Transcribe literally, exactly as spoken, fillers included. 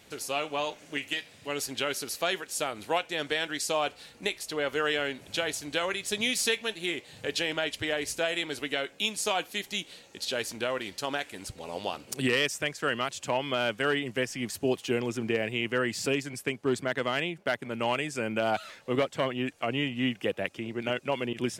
So, well, we get one of Saint Joseph's favourite sons right down boundary side next to our very own Jason Doherty. It's a new segment here at G M H B A Stadium as we go inside fifty. It's Jason Doherty and Tom Atkins one-on-one. Yes, thanks very much, Tom. Uh, very investigative sports journalism down here. Very seasoned. Think Bruce McAvaney back in the nineties. And uh, we've got Tom. You, I knew you'd get that, King, but no, not many listeners